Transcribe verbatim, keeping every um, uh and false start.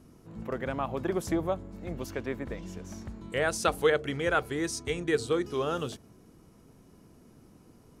Programa Rodrigo Silva, em busca de evidências. Essa foi a primeira vez em dezoito anos